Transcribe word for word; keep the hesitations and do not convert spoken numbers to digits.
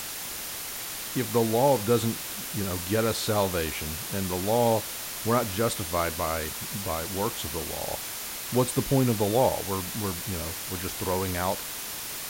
if the law doesn't, you know, get us salvation, and the law, we're not justified by by works of the law, what's the point of the law? We're we're you know we're just throwing out